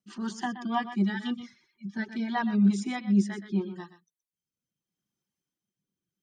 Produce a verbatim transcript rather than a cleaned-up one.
glifosatoak eragin ditzakeela minbiziak gizakiengan.